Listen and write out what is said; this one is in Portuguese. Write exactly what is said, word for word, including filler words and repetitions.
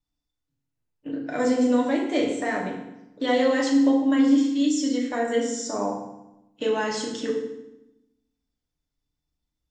A gente não vai ter, sabe? E aí eu acho um pouco mais difícil de fazer só. Eu acho que